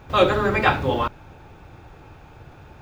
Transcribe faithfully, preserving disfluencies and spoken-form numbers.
เออก็ทำไมไม่กักตัววะ